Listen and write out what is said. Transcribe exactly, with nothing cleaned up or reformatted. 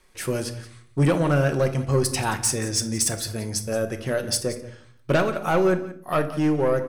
which was we don't want to like impose taxes and these types of things, the the carrot and the stick. But I would I would argue or